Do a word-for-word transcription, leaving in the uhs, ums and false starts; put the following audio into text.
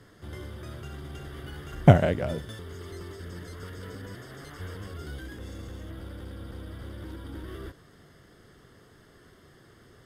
All right, I got it.